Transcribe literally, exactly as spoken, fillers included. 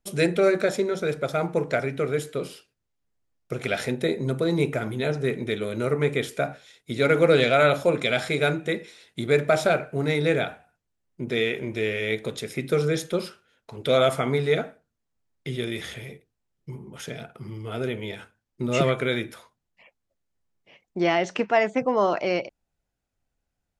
dentro del casino se desplazaban por carritos de estos, porque la gente no puede ni caminar de, de lo enorme que está. Y yo recuerdo llegar al hall, que era gigante, y ver pasar una hilera de, de cochecitos de estos con toda la familia, y yo dije, "Mm, o sea, madre mía, no daba crédito". Ya, es que parece como, eh,